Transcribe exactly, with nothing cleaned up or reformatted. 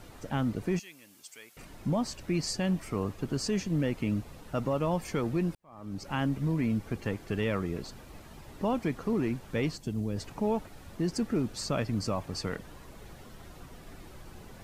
and the fishing industry must be central to decision-making about offshore wind farms and marine protected areas. Padraig Cooley, based in West Cork, is the group's sightings officer.